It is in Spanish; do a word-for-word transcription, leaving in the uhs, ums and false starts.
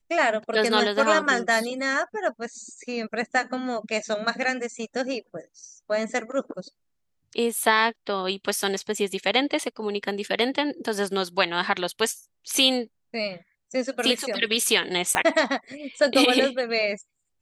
Claro, porque Entonces no no es los por la dejaban maldad ni juntos. nada, pero pues siempre está como que son más grandecitos y pues pueden ser bruscos. Exacto, y pues son especies diferentes, se comunican diferente, entonces no es bueno dejarlos pues sin, Sí, sin sin supervisión. supervisión, exacto. Son como los bebés.